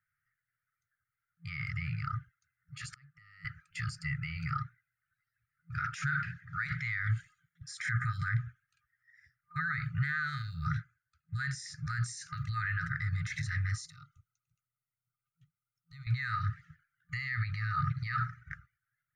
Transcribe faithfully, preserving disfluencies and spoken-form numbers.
Yeah, there you go. Just like that. Just it. There you go. We got trip right there. It's trip holder. Alright, now let's let's upload another image because I messed up. There we go. There we go. Yep.